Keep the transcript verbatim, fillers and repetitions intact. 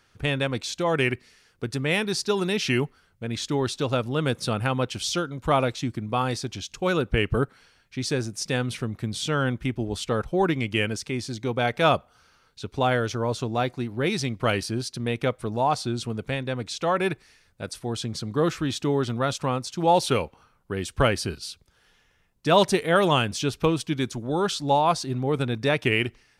The pandemic started, but demand is still an issue. Many stores still have limits on how much of certain products you can buy, such as toilet paper. She says it stems from concern people will start hoarding again as cases go back up. Suppliers are also likely raising prices to make up for losses when the pandemic started. That's forcing some grocery stores and restaurants to also raise prices. Delta Airlines just posted its worst loss in more than a decade.